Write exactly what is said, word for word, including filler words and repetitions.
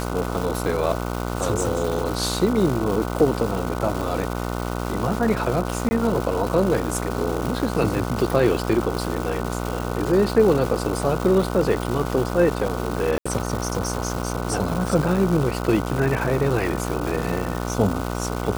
の可能性はあそうそうそうの市民のコートなんで多分あれいまだにハガキ製なのかな分かんないですけど、もしかしたらネット対応してるかもしれないですが、いずれにしてもなんかそのサークルの人たちが決まって抑えちゃうので、そうそうそうそうそうそうなかなか外部の人いきなり入れないですよね。そうなんですよ。とっ